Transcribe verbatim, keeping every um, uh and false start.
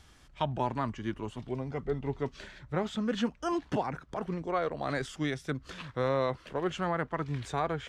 Habar n-am ce titlu o să pun încă, pentru că vreau să mergem în parc. Parcul Nicolae Romanescu este uh, probabil cel mai mare parc din țară și